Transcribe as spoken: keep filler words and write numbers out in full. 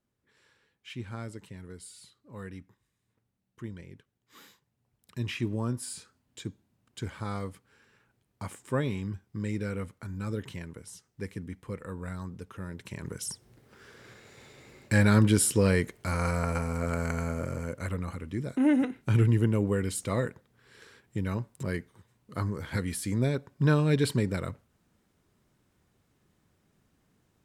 she has a canvas already pre-made, and she wants to to have a frame made out of another canvas that could be put around the current canvas. And I'm just like, uh, I don't know how to do that. Mm-hmm. I don't even know where to start. You know, like, um, have you seen that? No, I just made that up.